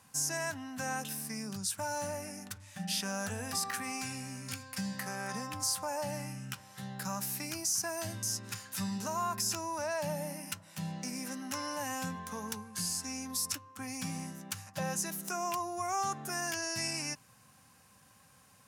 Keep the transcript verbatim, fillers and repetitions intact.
And that feels right. Shutters creak and curtains sway. Coffee scents from blocks away. Even the lamppost seems to breathe, as if the world believes.